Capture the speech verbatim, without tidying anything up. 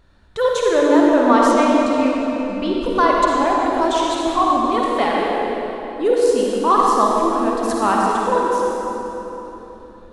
Don't you remember my saying to you, be polite to her because she's probably a fairy? You see, I saw through her disguise at once.